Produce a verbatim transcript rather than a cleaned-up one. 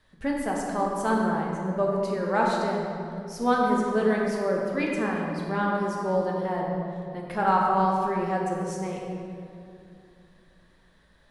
The princess called sunrise, and the bogatyr rushed in, swung his glittering sword three times round his golden head, and cut off all three heads of the snake.